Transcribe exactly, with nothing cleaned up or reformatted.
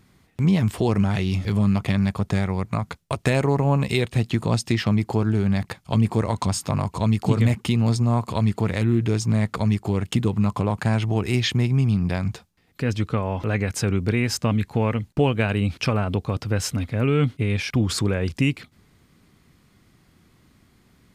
Milyen formái vannak ennek a terrornak? A terroron érthetjük azt is, amikor lőnek, amikor akasztanak, amikor Igen. megkínoznak, amikor elüldöznek, amikor kidobnak a lakásból, és még mi mindent. Kezdjük a legegyszerűbb részt, amikor polgári családokat vesznek elő, és túlszul ejtik.